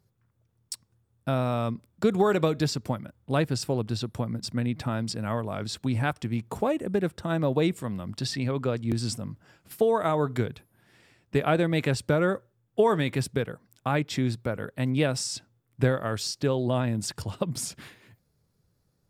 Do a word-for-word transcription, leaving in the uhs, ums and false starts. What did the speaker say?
Um, good word about disappointment. Life is full of disappointments many times in our lives. We have to be quite a bit of time away from them to see how God uses them for our good. They either make us better or make us bitter. I choose better. And yes, there are still Lions clubs